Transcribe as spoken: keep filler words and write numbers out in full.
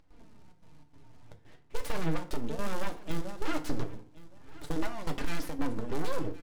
He told me what to do and what, and what not to do. So now I'm a concept of good and evil.